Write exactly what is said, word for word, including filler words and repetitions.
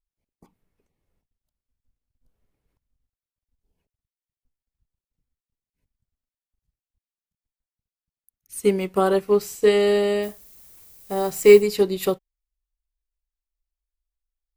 Sì, mi pare fosse eh, sedici o diciotto.